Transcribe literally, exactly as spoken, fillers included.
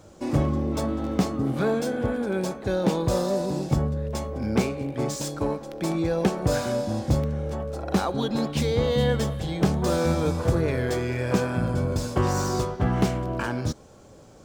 Virgo, maybe Scorpio. I wouldn't care if you were Aquarius.